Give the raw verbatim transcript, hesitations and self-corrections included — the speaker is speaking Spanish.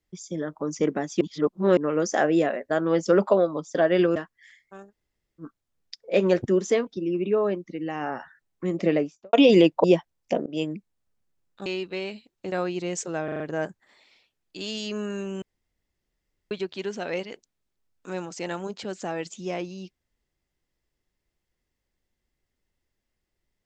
en la conservación. Yo como no lo sabía, ¿verdad? No es solo como mostrar el oro. En el tour se equilibrio entre la, entre la historia y la ecología también. Ok, ve, era oír eso, la verdad. Y mm, yo quiero saber, me emociona mucho saber si hay